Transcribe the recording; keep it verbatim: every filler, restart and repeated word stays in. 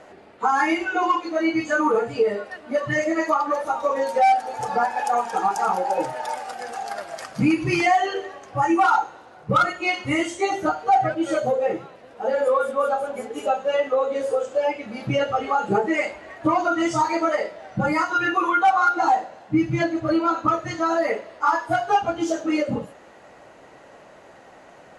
हाँ, इन लोगों की गरीबी जरूर हटी है, ये देखने को हम लोग सबको मिल गया बैंक अकाउंट कहाँ हो गए। बीपीएल परिवार वर्ग के देश के सत्तर प्रतिशत हो गए। अरे रोज रोज अपन गिनती करते हैं, लोग ये सोचते हैं कि बीपीएल परिवार घटे तो तो देश आगे बढ़े, पर यहाँ तो बिल्कुल उल्टा मामला है। बीपीएल के परिवार बढ़ते जा रहे हैं, आज सत्तर प्रतिशत में ये